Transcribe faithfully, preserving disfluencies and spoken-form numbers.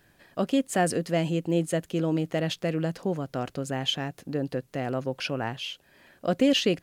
A kétszázötvenhét négyzetkilométeres terület hovatartozását döntötte el a voksolás. A térség